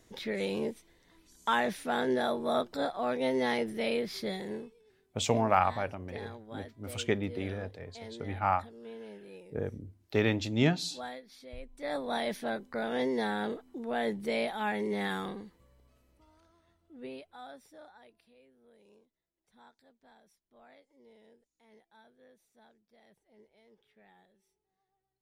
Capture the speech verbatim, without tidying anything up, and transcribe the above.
trees are from the local organization. Personer, der arbejder med, med, med forskellige dele af data. Så vi har øh, data engineers. What shaped their life of growing up where they are now. We also occasionally talk about sport news and other subjects and interests.